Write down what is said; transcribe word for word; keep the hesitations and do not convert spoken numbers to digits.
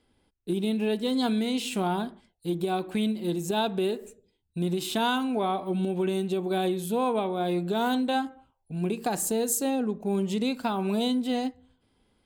Eirindiro ry'enyamaishwa erya Queen Elizabeth nirishangwa omu burengye bwa izooba bwa Uganda omuri Kasese, Rukungiri, Kamwenje